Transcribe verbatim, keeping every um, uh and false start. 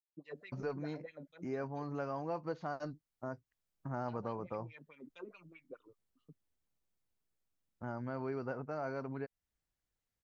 जैसे कि अपनी गाने अपन ईयरफोन्स लगाऊंगा पे शांत। हाँ। हाँ, बताओ आवाज बताओ। आएंगी अपन, चल कंप्लीट कर लो। हाँ, मैं वही बता रहा था, अगर मुझे